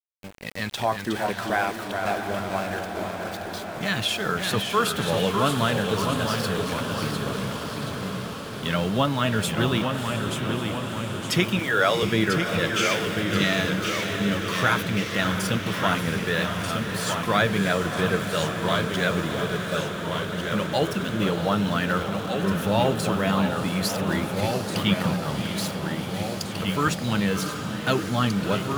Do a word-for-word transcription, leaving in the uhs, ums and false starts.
and talk through how to craft that one-liner? Yeah, sure. So first of all, a one-liner doesn't necessarily You know, one-liner's really, one-liner's really taking your elevator pitch and, you know, crafting it down, simplifying it a bit, scribing out a bit of the longevity of it. But, you know, ultimately a one-liner revolves around these three key components. The first one is outline what